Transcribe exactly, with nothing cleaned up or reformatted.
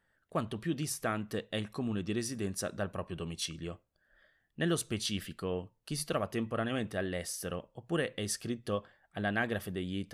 quanto più distante è il comune di residenza dal proprio domicilio. Nello specifico, chi si trova temporaneamente all'estero oppure è iscritto all'anagrafe degli